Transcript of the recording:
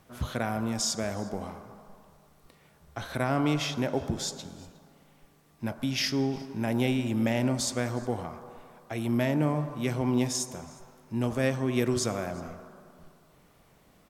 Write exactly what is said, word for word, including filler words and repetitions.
v chrámě svého Boha. A chrám již neopustí. Napíšu na něj jméno svého Boha a jméno jeho města, Nového Jeruzaléma.